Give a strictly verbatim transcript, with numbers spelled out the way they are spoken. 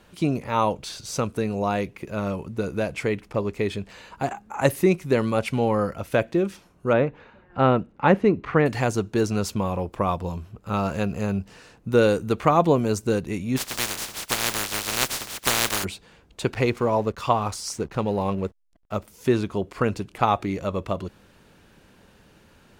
Taking out something like uh, the, that trade publication, I, I think they're much more effective, right? Um, I think print has a business model problem, uh, and and the the problem is that it used to be that subscribers there's enough subscribers to pay for all the costs that come along with a physical printed copy of a public.